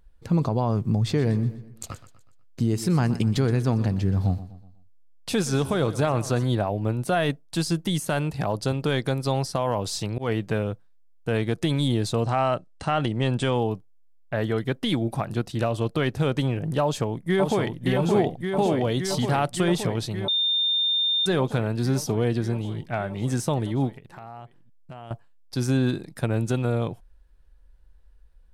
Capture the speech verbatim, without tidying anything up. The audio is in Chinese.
他们搞不好某些人也是蛮 enjoy 在这种感觉的齁。确实会有这样的争议啦。我们在就是第三条针对跟踪骚扰行为的的一个定义的时候，它它里面就诶有一个第五款就提到说，对特定人要求约会、联络或为其他追求行为，这有可能就是所谓就是你啊、呃，你一直送礼物给他，那就是可能真的